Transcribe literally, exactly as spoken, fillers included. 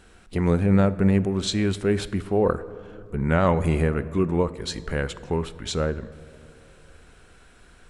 Gimlet had not been able to see his face before, but now he had a good look as he passed close beside him.